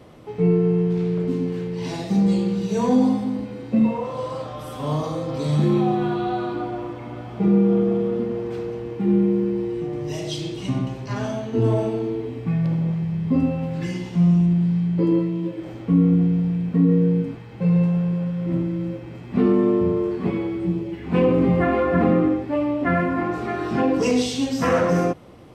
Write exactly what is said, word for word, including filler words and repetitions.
Wishes